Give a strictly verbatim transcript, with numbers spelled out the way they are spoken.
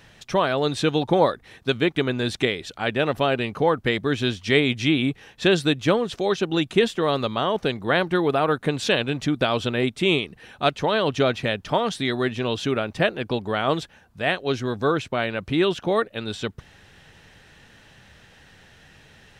Trial in civil court. The victim in this case, identified in court papers as J G, says that Jones forcibly kissed her on the mouth and grabbed her without her consent in two thousand eighteen. A trial judge had tossed the original suit on technical grounds. That was reversed by an appeals court, and the Supreme